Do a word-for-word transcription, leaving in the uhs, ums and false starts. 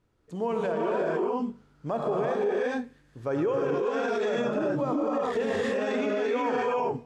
אתמול להיום, מה קורה? ויאמר אדוני אליהם, פרו הפניכם נעים היום.